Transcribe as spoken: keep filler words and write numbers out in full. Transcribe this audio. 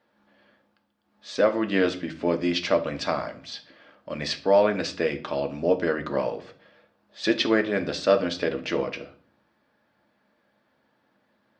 Several years before these troubling times, on a sprawling estate called Mulberry Grove, situated in the southern state of Georgia,